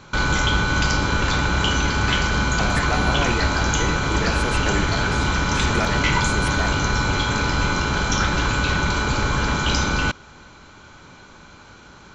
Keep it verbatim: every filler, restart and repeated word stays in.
Escalada i ataque diverses qualitats, possiblement s'estan.